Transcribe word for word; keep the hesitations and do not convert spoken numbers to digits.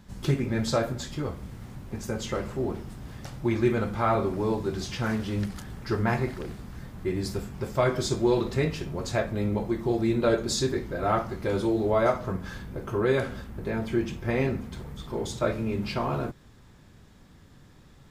keeping them safe and secure. It's that straightforward. We live in a part of the world that is changing dramatically. It is the, the focus of world attention, what's happening, what we call the Indo-Pacific, that arc that goes all the way up from Korea down through Japan, to, of course taking in China.